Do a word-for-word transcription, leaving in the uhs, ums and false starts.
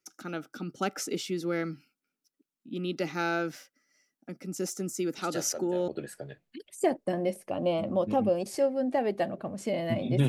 kind of complex issues where you need to have a consistency with how the school できちゃったんですかね。もう多分一生分食べたのかもしれないんです